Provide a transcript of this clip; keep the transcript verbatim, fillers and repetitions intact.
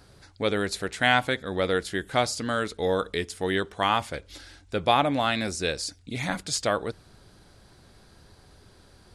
whether it's for traffic or whether it's for your customers or it's for your profit. The bottom line is this: you have to start with